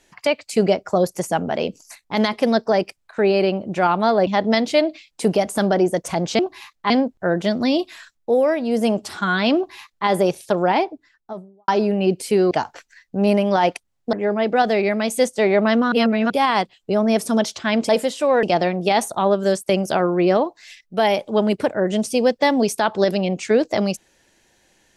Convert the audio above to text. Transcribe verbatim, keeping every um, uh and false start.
to get close to somebody. And that can look like creating drama, like I had mentioned, to get somebody's attention and urgently, or using time as a threat of why you need to up, meaning like, you're my brother, you're my sister, you're my mom, you're my dad. We only have so much time. Life is short together. And yes, all of those things are real. But when we put urgency with them, we stop living in truth and we